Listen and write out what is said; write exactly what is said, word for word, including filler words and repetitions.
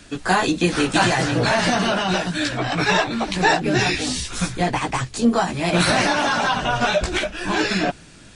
이게 내 길이 아닌가? 야, 나 낚인 거 아니야?